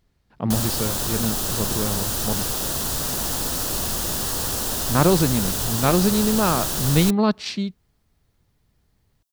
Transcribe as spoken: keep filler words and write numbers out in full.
a mohli se jeden za druhého modlit. Narozeniny. Narozeniny má nejmladší